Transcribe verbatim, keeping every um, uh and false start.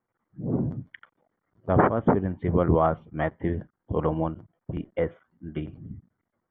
The first principal was Matthew Solomon, P. H. D.